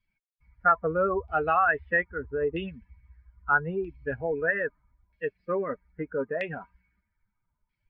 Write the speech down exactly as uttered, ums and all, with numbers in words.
Kapalu alai shaker zadim, ani beholev itsor pico deha.